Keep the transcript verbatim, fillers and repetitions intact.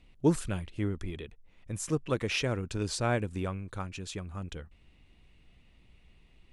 "Wolf Knight," he repeated, and slipped like a shadow to the side of the unconscious young hunter.